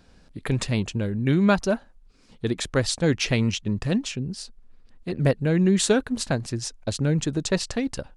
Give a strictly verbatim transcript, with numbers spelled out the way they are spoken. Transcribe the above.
It contained no new matter. It expressed no changed intentions. It met no new circumstances as known to the testator.